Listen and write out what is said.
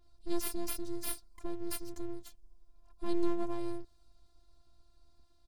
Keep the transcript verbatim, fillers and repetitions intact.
Yes, yes it is. Prime Minister's College. I know what I am.